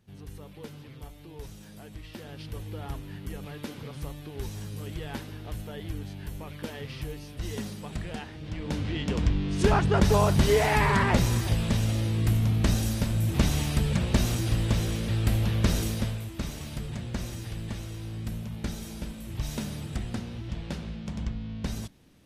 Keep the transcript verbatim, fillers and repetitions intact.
За собой темноту, обещая, что там я найду красоту. Но я остаюсь пока еще здесь, пока не увидел все, что тут есть!